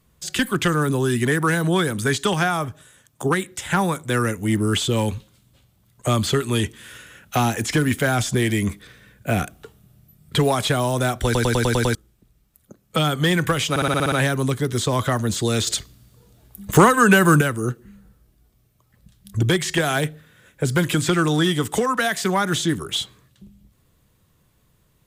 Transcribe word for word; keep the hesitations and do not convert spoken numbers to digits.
kick returner in the league, and Abraham Williams. They still have great talent there at Weber, so um, certainly uh, it's going to be fascinating uh, to watch how all that plays. Play, play, play, play. Uh, main impression I, I had when looking at this all-conference list, forever, never, never, the Big Sky has been considered a league of quarterbacks and wide receivers.